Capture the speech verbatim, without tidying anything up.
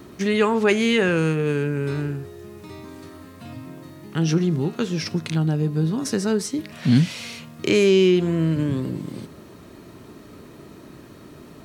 Je lui ai envoyé euh, un joli mot, parce que je trouve qu'il en avait besoin, c'est ça aussi. Mmh. Et... Hum,